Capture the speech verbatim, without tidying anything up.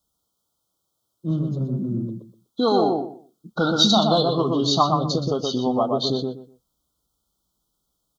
嗯，就可能机场应该也会有就是相应的政策提供吧，就是